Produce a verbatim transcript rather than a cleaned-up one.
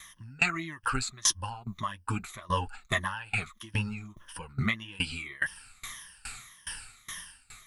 Merrier Christmas, Bob, my good fellow, than I have given you for many a year.